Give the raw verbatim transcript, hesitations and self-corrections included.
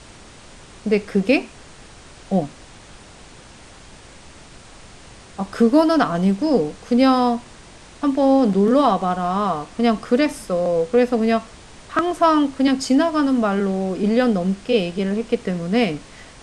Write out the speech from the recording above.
근데 그게, 어, 아, 그거는 아니고, 그냥 한번 놀러 와봐라. 그냥 그랬어. 그래서 그냥 항상 그냥 지나가는 말로 일 년 넘게 얘기를 했기 때문에